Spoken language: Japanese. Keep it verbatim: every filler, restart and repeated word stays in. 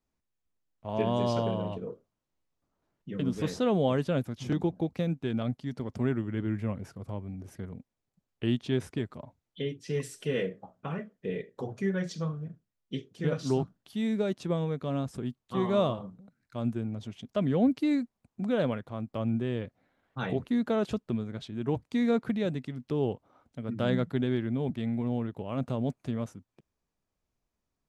全然喋れないああ。けど、え、でもそしたらもうあれじゃないですか。中国語検定何級とか取れるレベルじゃないですか。多分ですけど。エイチエスケー か。エイチエスケー、あれってご級が一番上？ いち いや、級が下？ろっ級が一番上かな。そう、いっ級があ完全な初心。多分よん級ぐらいまで簡単で、あ、はい。ご級からちょっと難しい。で、ろっ級がクリアできると、なんか大うん。学レベルの言語能力をあなたは持っていますって。